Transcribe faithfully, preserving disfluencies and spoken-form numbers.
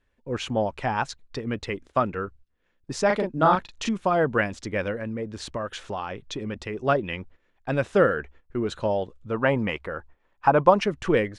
or small cask, to imitate thunder. The second knocked two firebrands together and made the sparks fly, to imitate lightning. And the third, who was called the Rainmaker, had a bunch of twigs